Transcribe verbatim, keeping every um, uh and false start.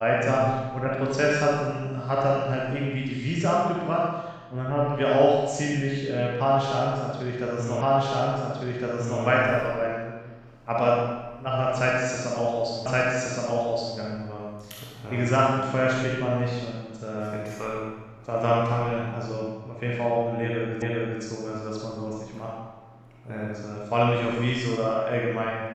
weiter. Und der Prozess hat dann, hat dann halt irgendwie die Wiese abgebrannt. Und dann hatten wir auch ziemlich äh, panische Angst natürlich, dass es noch panische Angst natürlich, dass es noch weiter verbreitet. Aber nach einer Zeit ist das dann auch aus, Zeit ist das dann auch ausgegangen. Aber wie gesagt, mit Feuer spielt man nicht. Und äh, auf jeden Fall, da, damit haben wir also auf jeden Fall auch eine Lehre, Lehre gezogen, also dass man sowas nicht macht. Und, äh, vor allem nicht auf Wiese oder allgemein.